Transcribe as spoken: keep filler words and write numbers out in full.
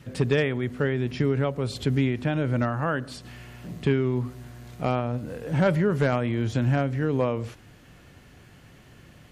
Today we pray that you would help us to be attentive in our hearts to uh, have your values and have your love